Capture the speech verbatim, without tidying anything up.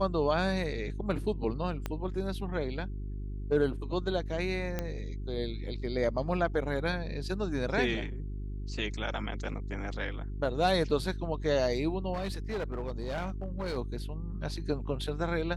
cuando vas, eh, es como el fútbol, ¿no? El fútbol tiene sus reglas, pero el fútbol de la calle, el, el que le llamamos la perrera, ese no tiene reglas, Sí, sí, claramente no tiene regla. ¿verdad? Y entonces como que ahí uno va y se tira, pero cuando ya vas con juegos que son así que con ciertas reglas,